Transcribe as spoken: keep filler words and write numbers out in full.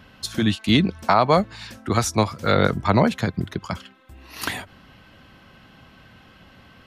ausführlich gehen, aber du hast noch äh, ein paar Neuigkeiten mitgebracht.